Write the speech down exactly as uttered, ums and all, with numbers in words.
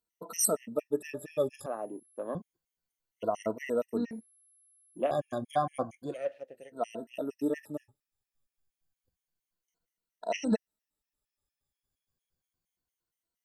وكسر الباب بتاعي فيها ودخل علي. تمام العربية ده كله. لا أنا عم بعمل بجي العيال حتى ترجع عليك. قال له دي ركنة. قال له